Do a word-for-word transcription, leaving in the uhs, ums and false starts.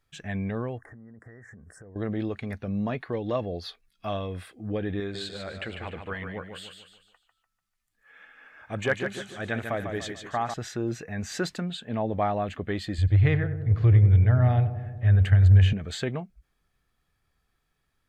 and neural communication. So we're going to be looking at the micro levels of what it is uh, in terms of how the brain works. Objectives: identify the basic processes and systems in all the biological bases of behavior, including the neuron and the transmission of a signal.